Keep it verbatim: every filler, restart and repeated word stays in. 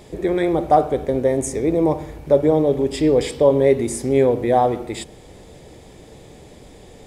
Ima takve tendencije. Vidimo da bi on odlučivao što mediji smiju objaviti.